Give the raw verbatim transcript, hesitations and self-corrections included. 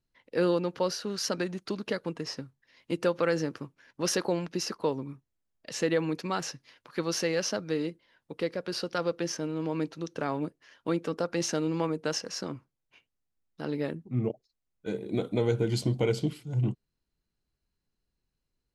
Eu não posso saber de tudo que aconteceu. Então, por exemplo, você como psicólogo, seria muito massa, porque você ia saber o que é que a pessoa estava pensando no momento do trauma, ou então tá pensando no momento da sessão, tá ligado? Nossa. É, na, na verdade, isso me parece um inferno.